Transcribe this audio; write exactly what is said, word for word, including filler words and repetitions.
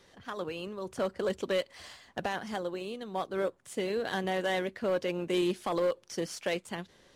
Halloween. We'll talk a little bit about Helloween and what they're up to. I know they're recording the follow-up to Straight Outta